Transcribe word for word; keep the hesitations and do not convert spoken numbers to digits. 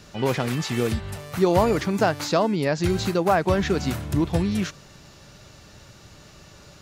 网络上引起热议。有网友称赞小米 S U 七的外观设计如同艺术。